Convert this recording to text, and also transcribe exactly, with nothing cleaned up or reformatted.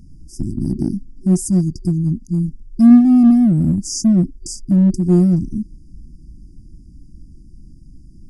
"Fair lady," he said gallantly, only an arrow shot into the air.